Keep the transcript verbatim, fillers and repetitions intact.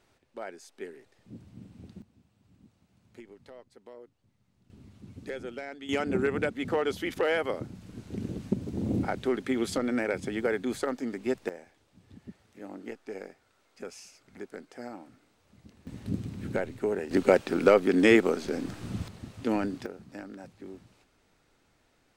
by the Spirit. People talks about there's a land beyond the river that we call the sweet forever. I told the people Sunday night, I said, you got to do something to get there. You don't get there just live in town. You got to go there. You got to love your neighbors and do unto them that you